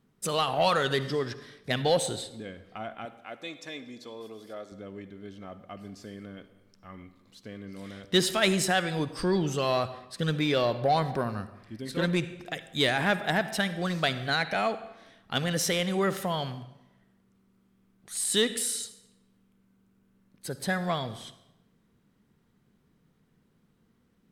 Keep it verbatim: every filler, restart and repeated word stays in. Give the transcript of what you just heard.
It's a lot harder than George Kambosos. Yeah, I, I I think Tank beats all of those guys at that weight division. I've, I've been saying that. I'm standing on that. This fight he's having with Cruz, uh, it's gonna be a barn burner. You think it's so? gonna be? Uh, yeah, I have I have Tank winning by knockout. I'm gonna say anywhere from six to ten rounds.